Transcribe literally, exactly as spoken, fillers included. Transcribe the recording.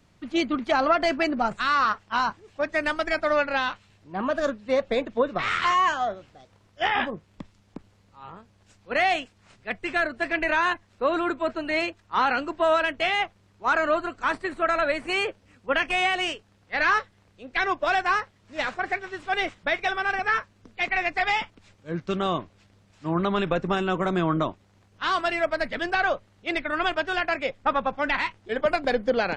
తుడిచి తుడిచి అలవాటు అయిపోయింది బాస్. కొంచెం నెమ్మదిగా తొడవండిరా. నెమ్మదిగా రుచితే పెయింట్ పోదు బా. ఒరేయ్ గట్టిగా రుద్దకండిరా, తోలు ఊడిపోతుంది. ఆ రంగు పోవాలంటే వారం రోజులు కాస్టిక్ సోడాలో వేసి ఉడకేయాలి. ఏరా ఇంకా నువ్వు పోలేదా? నీ అఫర్ సెంటర్ తీసుకొని బయటకు వెళ్ళమన్నారు కదా, ఎక్కడ వచ్చావే? వెళ్తున్నావు. నువ్వు ఉండమని బతిమాలినా కూడా మేము ఉండం. ఆ మరి పెద్ద జమీందారు ఈయన ఇక్కడ ఉండమని బతులాటానికి వెళ్ళిపోతాం దరిద్రులారా.